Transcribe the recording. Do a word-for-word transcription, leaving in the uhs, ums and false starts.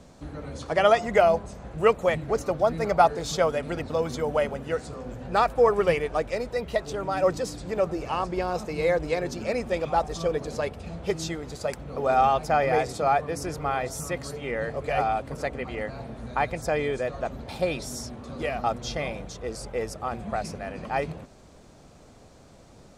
I got to let you go real quick. What's the one thing about this show that really blows you away when you're not Ford related, like anything catch your mind, or just, you know, the ambiance, the air, the energy, anything about this show that just like hits you and just like, well, I'll tell you, so I, this is my sixth year, okay. uh, consecutive year. I can tell you that the pace yeah. of change is, is unprecedented. I